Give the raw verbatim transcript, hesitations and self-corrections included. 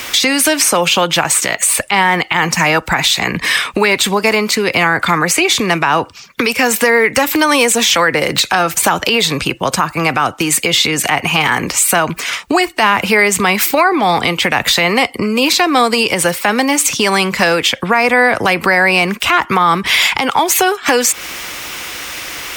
Shoes of social justice and anti-oppression, which we'll get into in our conversation about, because there definitely is a shortage of South Asian people talking about these issues at hand. So with that, here is my formal introduction. Nisha Modi is a feminist healing coach, writer, librarian, cat mom, and also hosts